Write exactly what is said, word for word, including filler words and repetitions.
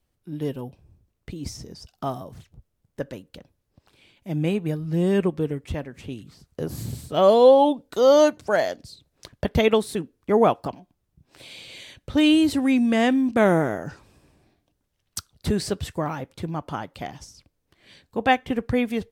little pieces of the bacon. And maybe a little bit of cheddar cheese. It's so good, friends. Potato soup, you're welcome. Please remember to subscribe to my podcast. Go back to the previous